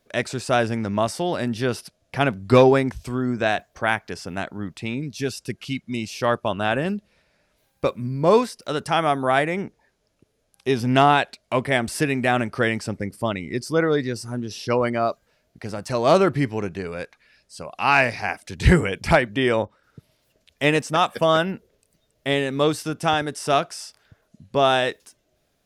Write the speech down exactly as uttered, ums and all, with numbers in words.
exercising the muscle and just kind of going through that practice and that routine just to keep me sharp on that end. But most of the time I'm writing is not, okay, I'm sitting down and creating something funny. It's literally just, I'm just showing up because I tell other people to do it, so I have to do it type deal. And it's not fun. And most of the time it sucks, but